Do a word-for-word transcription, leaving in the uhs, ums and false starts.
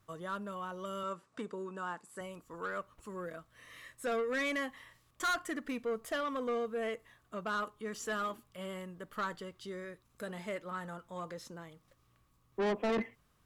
Y'all know I love people who know how to sing for real, for real. So Raina, talk to the people. Tell them a little bit about yourself and the project you're going to headline on August ninth. Well, first,